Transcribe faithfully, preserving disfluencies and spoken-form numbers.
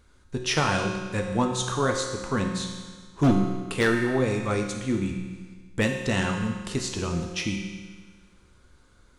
The child that once caressed the prince, who, carried away by its beauty, bent down and kissed it on the cheek.